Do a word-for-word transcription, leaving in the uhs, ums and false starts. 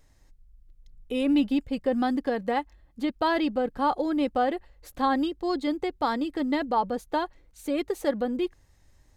एह् मिगी फिकरमंद करदा ऐ जे भारी बरखा होने पर स्थानी भोजन ते पानी कन्नै बाबस्ता सेह्त सरबंधी खतरे होई सकदे न।